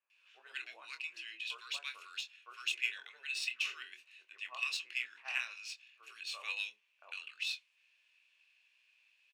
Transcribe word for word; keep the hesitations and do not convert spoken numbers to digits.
We're going to be walking through just verse by verse, First Peter, and we're going to see truth that the Apostle Peter has for his fellow elders.